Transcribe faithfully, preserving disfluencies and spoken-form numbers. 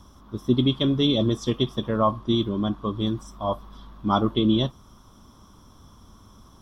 The city became the administrative center of the Roman province of Mauretania.